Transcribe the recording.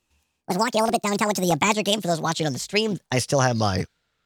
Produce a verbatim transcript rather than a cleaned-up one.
I was walking a little bit downtown, went to the uh, Badger game. For those watching on the stream, I still have my